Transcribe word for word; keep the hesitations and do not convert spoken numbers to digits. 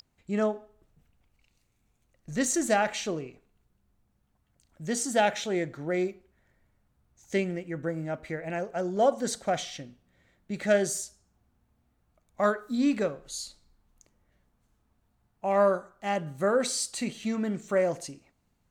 You know, this is actually, this is actually a great thing that you're bringing up here. And I, I love this question because our egos are adverse to human frailty.